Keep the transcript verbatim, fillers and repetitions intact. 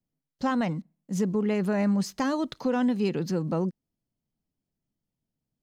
Пламен, заболеваемостта от коронавирус в България.